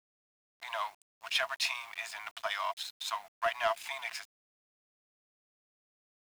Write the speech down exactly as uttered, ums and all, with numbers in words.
you know, whichever team is in the playoffs. So right now, Phoenix is